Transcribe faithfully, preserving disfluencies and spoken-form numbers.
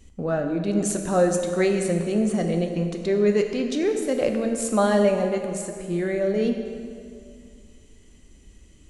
Well, you didn't suppose degrees and things had anything to do with it, did you? Said Edwin, smiling a little superiorly.